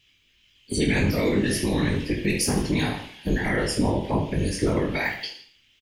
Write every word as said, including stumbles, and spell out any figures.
He bent over this morning to pick something up and heard a small pump in his lower back.